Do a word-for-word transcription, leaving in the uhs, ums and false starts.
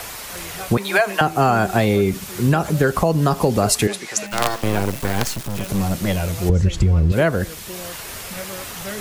When you have uh, a, not, they're called knuckle dusters because they're not made out of brass. You can get them made out of wood or steel or whatever.